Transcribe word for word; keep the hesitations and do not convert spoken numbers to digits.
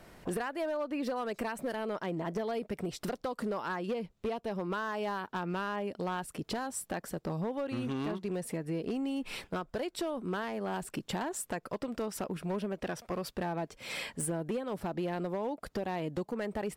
Z Rádia Melody želáme krásne ráno aj naďalej, pekný štvrtok, no a je piateho mája a máj lásky čas, tak sa to hovorí, mm-hmm. každý mesiac je iný. No a prečo máj lásky čas? Tak o tomto sa už môžeme teraz porozprávať s Dianou Fabiánovou, ktorá je dokumentaristka